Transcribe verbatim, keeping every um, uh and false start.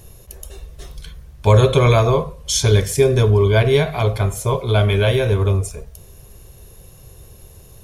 Por otro lado, selección de Bulgaria alcanzó la medalla de bronce.